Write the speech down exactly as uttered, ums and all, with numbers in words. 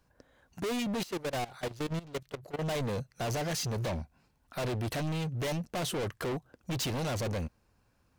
बै बैसोगोरा आइजोनि लेपटपखौ नायनो नाजागासिनो दं आरो बिथांनि बेंक पासवर्डखौ मिथिनो नाजादों।